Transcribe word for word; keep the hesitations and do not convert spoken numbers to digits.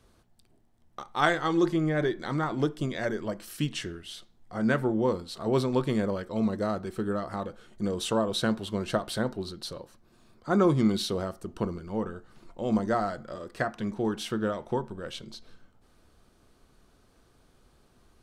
I, I'm looking at it. I'm not looking at it like features. I never was. I wasn't looking at it like, oh my God, they figured out how to, you know, Serato Sample is going to chop samples itself. I know humans still have to put them in order. Oh my God, uh, Captain Chords figured out chord progressions.